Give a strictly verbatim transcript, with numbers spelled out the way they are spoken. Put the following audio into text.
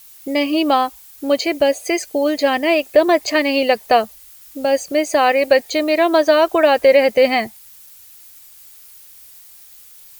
नहीं माँ, मुझे बस से स्कूल जाना एकदम अच्छा नहीं लगता। बस में सारे बच्चे मेरा मजाक उड़ाते रहते हैं।